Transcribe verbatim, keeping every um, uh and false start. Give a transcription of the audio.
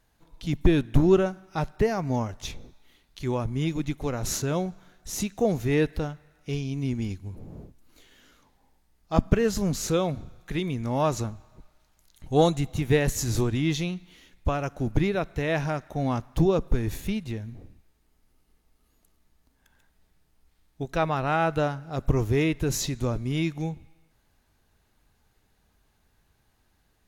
que perdura até a morte, que o amigo de coração se converta em inimigo. A presunção criminosa, onde tivesses origem, para cobrir a terra com a tua perfídia? O camarada aproveita-se do amigo